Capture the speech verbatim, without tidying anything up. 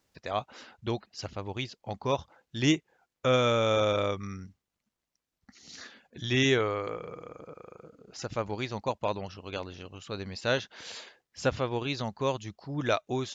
et cetera. Donc ça favorise encore les euh, les euh, ça favorise encore, pardon, je regarde, je reçois des messages. Ça favorise encore du coup la hausse